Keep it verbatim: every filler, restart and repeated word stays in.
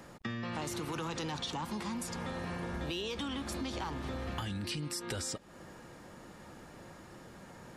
Weißt du, wo du heute Nacht schlafen kannst? Wehe, du lügst mich an. Ein Kind, das